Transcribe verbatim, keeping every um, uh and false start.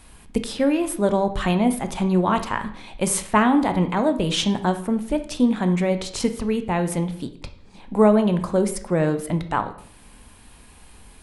The curious little Pinus attenuata is found at an elevation of from fifteen hundred to three thousand feet, growing in close groves and belts.